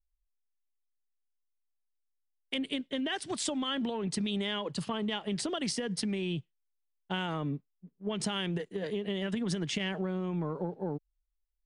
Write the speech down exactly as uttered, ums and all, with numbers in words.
And, and, and that's what's so mind-blowing to me now to find out. And somebody said to me um, one time that, uh, and I think it was in the chat room or, or, or